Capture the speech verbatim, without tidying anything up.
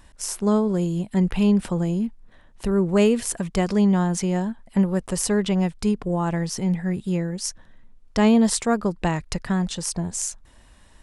slowly and painfully, through waves of deadly nausea and with the surging of deep waters in her ears, Diana struggled back to consciousness.